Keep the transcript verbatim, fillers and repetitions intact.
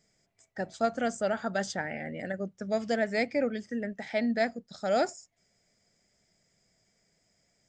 كانت فترة الصراحة بشعة، يعني انا كنت بفضل اذاكر وليلة الامتحان ده كنت خلاص.